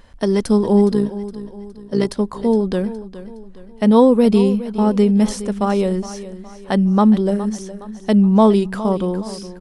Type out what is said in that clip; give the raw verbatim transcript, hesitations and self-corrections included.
a little older, a little colder, and already are they mystifiers and mumblers and mollycoddles.